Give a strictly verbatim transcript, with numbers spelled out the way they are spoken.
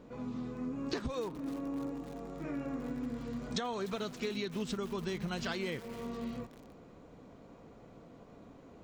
देखो, जाओ, इबरत के लिए दूसरों को देखना चाहिए।